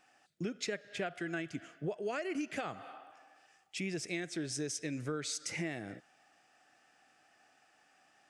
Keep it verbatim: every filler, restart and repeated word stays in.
Luke chapter nineteen. Why did he come? Jesus answers this in verse ten.